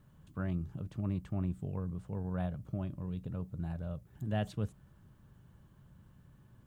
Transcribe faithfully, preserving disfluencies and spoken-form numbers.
spring of twenty twenty-four before we're at a point where we can open that up. And that's with